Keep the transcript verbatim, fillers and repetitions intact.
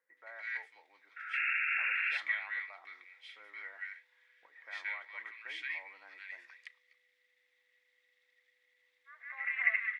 barefoot, but we'll just have a scan around the band for uh, what it sounds like on retrieve more than anything.